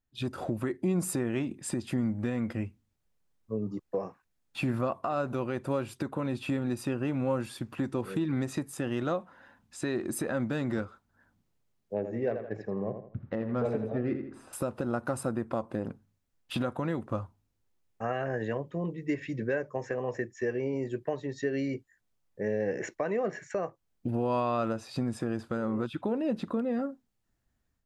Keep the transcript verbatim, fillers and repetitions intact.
J'ai trouvé une série, c'est une dinguerie. On ne dit pas. Tu vas adorer, toi, je te connais, tu aimes les séries, moi je suis plutôt Oui. film, mais cette série-là, c'est, c'est un banger. Vas-y, impressionnant. Et C'est ben, quoi le cette nom? série ça s'appelle La Casa des Papel. Tu la connais ou pas? Ah, j'ai entendu des feedbacks concernant cette série. Je pense une série euh, espagnole, c'est ça? Voilà, c'est une série espagnole. Bah, tu connais, tu connais, hein?